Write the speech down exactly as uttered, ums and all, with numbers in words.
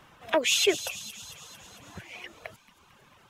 Oh, shoot.